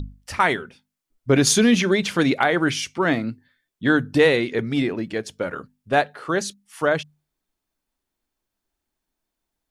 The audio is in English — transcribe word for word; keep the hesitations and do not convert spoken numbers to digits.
tired. But as soon as you reach for the Irish Spring, your day immediately gets better. That crisp, fresh